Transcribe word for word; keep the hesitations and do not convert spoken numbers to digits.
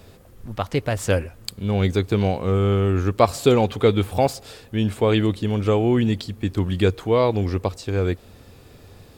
Vous partez pas seul? Non, exactement. Euh, je pars seul en tout cas de France, mais une fois arrivé au Kilimandjaro, une équipe est obligatoire, donc je partirai avec.